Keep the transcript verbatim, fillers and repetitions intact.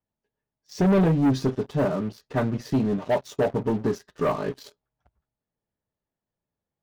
Similar use of the terms can be seen in hot-swappable disk drives.